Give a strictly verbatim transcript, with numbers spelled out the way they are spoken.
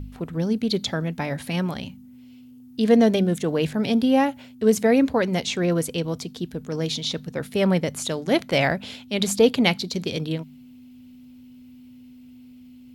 would really be determined by her family. Even though they moved away from India, it was very important that Sharia was able to keep a relationship with her family that still lived there and to stay connected to the Indian.